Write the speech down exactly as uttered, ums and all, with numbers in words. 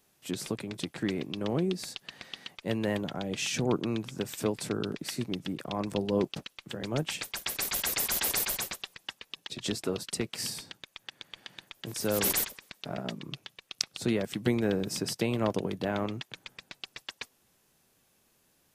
just looking to create noise. And then I shortened the filter, excuse me, the envelope very much to just those ticks. And so, um, so yeah, if you bring the sustain all the way down,